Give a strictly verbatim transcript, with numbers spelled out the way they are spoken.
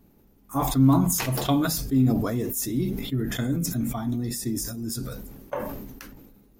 After months of Thomas being away at sea, he returns and finally sees Elizabeth.